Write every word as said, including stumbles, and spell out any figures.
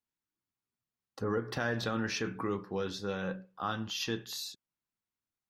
The Riptide's ownership group was the Anschutz.